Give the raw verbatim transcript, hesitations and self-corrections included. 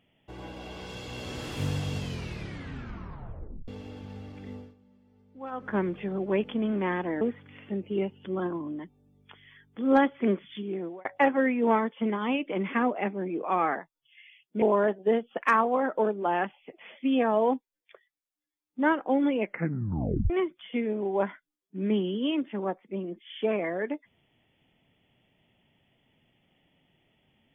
Welcome to Awakening Matter. Host Cynthia Sloan. Blessings to you wherever you are tonight and however you are. For this hour or less, feel not only a connection to me, to what's being shared,